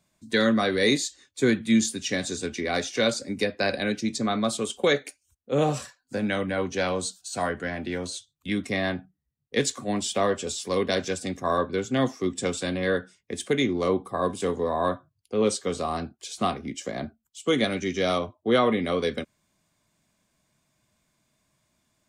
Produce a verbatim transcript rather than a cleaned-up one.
during my race to reduce the chances of G I stress and get that energy to my muscles quick. Ugh, the no-no gels. Sorry, brand deals. You can. It's cornstarch, a slow-digesting carb. There's no fructose in here. It's pretty low carbs overall. The list goes on. Just not a huge fan. Spring Energy Gel. We already know they've been